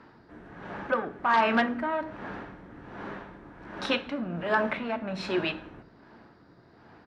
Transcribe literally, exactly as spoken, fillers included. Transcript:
ปลูกไปมันก็คิดถึงเรื่องเครียดในชีวิต